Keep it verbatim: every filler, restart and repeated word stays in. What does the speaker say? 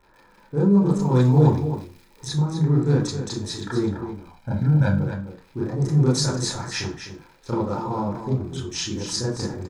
Early on the following morning, his mind reverted to Missus Greenough, and he remembered, with anything but satisfaction, some of the hard things which she had said to him.